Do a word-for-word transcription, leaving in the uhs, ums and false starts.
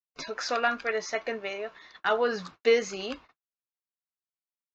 took so long for the second video. I was busy.